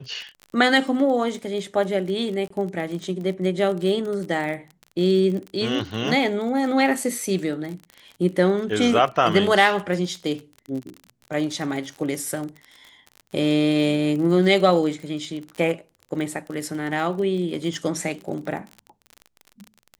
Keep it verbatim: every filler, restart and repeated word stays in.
Mas não é como hoje, que a gente pode ir ali, né, comprar. A gente tinha que depender de alguém nos dar. E, e Uhum, né, não, é, não era acessível, né? Então tinha, demorava exatamente. pra gente ter, pra gente chamar de coleção. É, não é igual hoje, que a gente quer começar a colecionar algo e a gente consegue comprar.